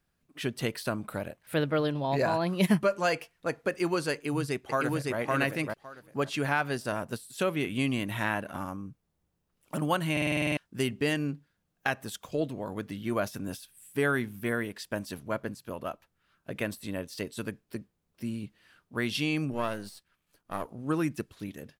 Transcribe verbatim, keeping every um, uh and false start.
should take some credit for the Berlin Wall yeah. falling. Yeah. But like, like, but it was a, it was a part it of was it, a right? Part and of I think it, right? what you have is uh, the Soviet Union had, um, on one hand, they'd been at this Cold War with the U S and this very, very expensive weapons buildup against the United States. So the the, the regime was uh, really depleted.